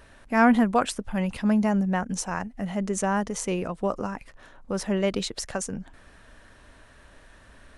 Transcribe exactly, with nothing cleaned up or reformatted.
Gowran had watched the pony coming down the mountainside and had desired to see of what like was her ladyship's cousin.